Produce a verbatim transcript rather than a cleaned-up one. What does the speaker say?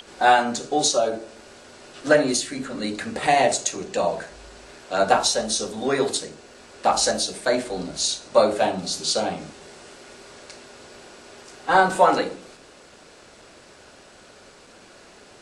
And also, Lenny is frequently compared to a dog. Uh, that sense of loyalty, that sense of faithfulness, both ends the same. And finally,